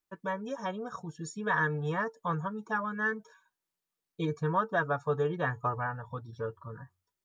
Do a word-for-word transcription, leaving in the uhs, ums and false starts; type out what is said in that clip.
بندی حریم خصوصی و امنیت، آنها می توانند اعتماد و وفاداری در کاربران خود ایجاد کنند.